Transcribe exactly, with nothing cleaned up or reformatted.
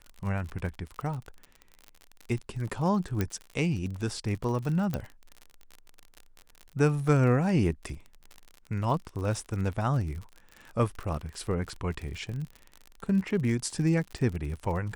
or unproductive crop, it can call to its aid the staple of another. The variety, not less than the value, of products for exportation contributes to the activity of foreign